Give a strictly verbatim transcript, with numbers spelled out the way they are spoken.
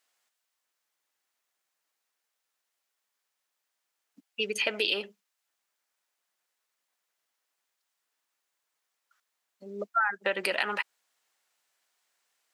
إيه بتحبي إيه؟ الله على البرجر، أنا باح